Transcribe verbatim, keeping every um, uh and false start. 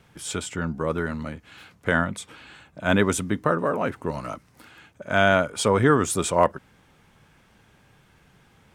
sister and brother and my parents, and it was a big part of our life growing up. Uh, so here was this opportunity.